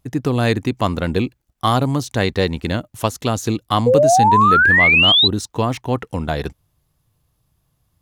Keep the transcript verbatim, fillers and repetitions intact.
ആയിരത്തി തൊള്ളായിരത്തി പന്ത്രണ്ടിൽ ആർഎംഎസ് ടൈറ്റാനിക്കിന് ഫസ്റ്റ് ക്ലാസിൽ അമ്പത് സെന്റിന് ലഭ്യമാകുന്ന ഒരു സ്ക്വാഷ് കോട്ട് ഉണ്ടായിരുന്നു.